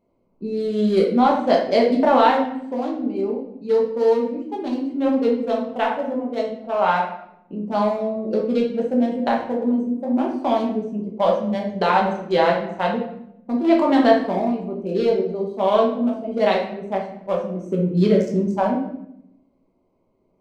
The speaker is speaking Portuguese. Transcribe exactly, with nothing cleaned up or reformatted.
E, nossa, é, ir pra lá é um sonho meu e eu tô justamente me organizando para fazer uma viagem para lá. Então, eu queria que você me ajudasse com algumas informações, assim, que possam me ajudar nessa viagem, sabe? Tanto recomendações, roteiros, ou só informações gerais que você acha que possam me servir, assim, sabe?